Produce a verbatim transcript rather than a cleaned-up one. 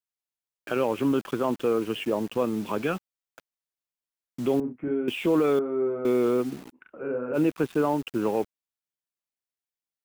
Alors, je me présente, je suis Antoine Braga. Donc, euh, sur le euh, l'année précédente, je